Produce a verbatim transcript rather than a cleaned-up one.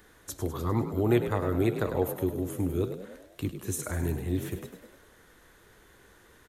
das Programm ohne Parameter aufgerufen wird, gibt es einen Hilfetext.